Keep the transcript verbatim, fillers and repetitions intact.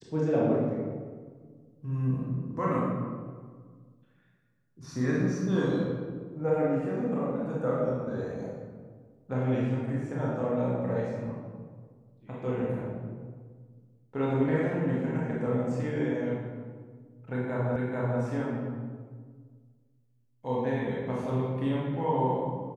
después de la muerte. Mm, bueno, si es este, las religiones normalmente te hablan de, la religión cristiana te habla del paraíso, ¿no? Sí. Católica. Pero también hay otras religiones que te hablan, sí, de reencarna- reencarnación o de pasar un tiempo.